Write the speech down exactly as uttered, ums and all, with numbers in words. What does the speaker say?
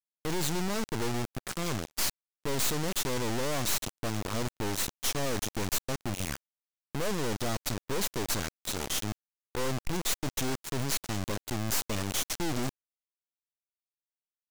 It is remarkable that the Commons, though so much at a loss to find articles of charge against Buckingham, never adopted Bristol's accusation, or impeached the Duke for his conduct in the Spanish treaty,